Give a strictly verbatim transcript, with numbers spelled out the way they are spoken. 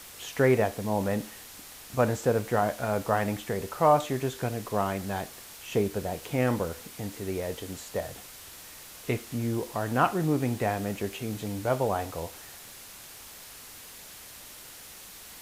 straight at the moment, but instead of dry, uh, grinding straight across, you're just going to grind that shape of that camber into the edge instead. If you are not removing damage or changing bevel angle,